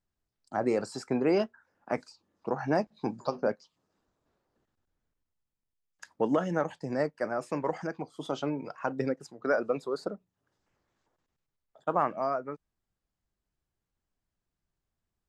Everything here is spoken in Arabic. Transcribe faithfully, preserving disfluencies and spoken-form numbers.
عاديه، بس اسكندريه اكل. تروح هناك بطلت اكل. والله انا رحت هناك، انا اصلا بروح هناك مخصوص عشان حد هناك اسمه كده البان سويسرا. طبعا اه البان.